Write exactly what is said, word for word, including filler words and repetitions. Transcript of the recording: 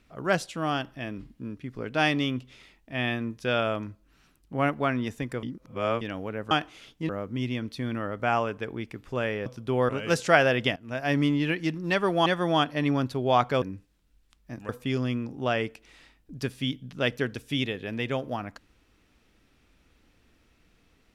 a restaurant and, and people are dining, and um, why, why don't you think of, uh, you know, whatever, you know, a medium tune or a ballad that we could play at the door. Right. Let's try that again. I mean, you you never want never want anyone to walk out and, and they're feeling like defeat, like they're defeated and they don't want to.